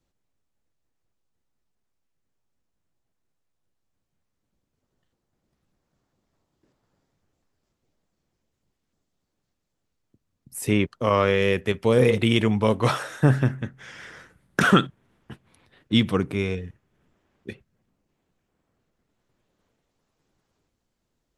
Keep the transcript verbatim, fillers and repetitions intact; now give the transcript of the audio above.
Sí, o, eh, te puede herir un poco. Y porque...